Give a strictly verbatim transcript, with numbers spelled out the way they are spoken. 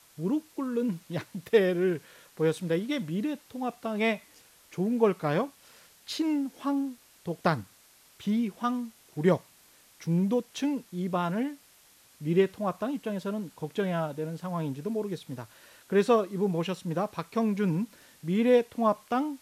무릎 꿇는 양태를 보였습니다. 이게 미래통합당에 좋은 걸까요? 친황 독단, 비황 굴욕, 중도층 이반을 미래통합당 입장에서는 걱정해야 되는 상황인지도 모르겠습니다. 그래서 이분 모셨습니다. 박형준 미래통합당